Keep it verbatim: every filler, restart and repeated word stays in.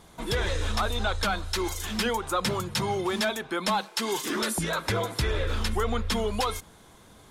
Yeah, alina kantu niudza muntu wenalibe matu iwe siya vyomvela we muntu mozi